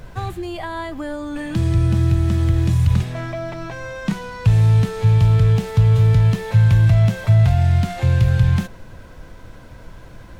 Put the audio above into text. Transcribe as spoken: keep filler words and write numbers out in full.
Me, I will lose.